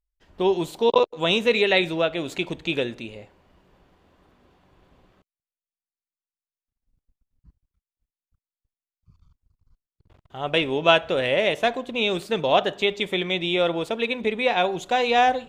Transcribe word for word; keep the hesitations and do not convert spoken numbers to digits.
तो उसको वहीं से रियलाइज हुआ कि उसकी खुद की गलती है। हाँ भाई वो बात तो है, ऐसा कुछ नहीं है, उसने बहुत अच्छी अच्छी फिल्में दी है और वो सब, लेकिन फिर भी आ, उसका यार